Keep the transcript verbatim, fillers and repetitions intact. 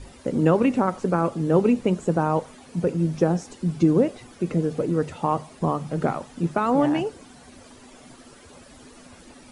that nobody talks about, nobody thinks about, but you just do it because it's what you were taught long ago. You following yeah. me?